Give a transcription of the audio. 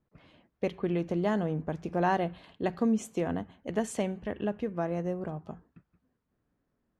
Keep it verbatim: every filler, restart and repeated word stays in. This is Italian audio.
Per quello italiano, in particolare, la commistione è da sempre la più varia d'Europa.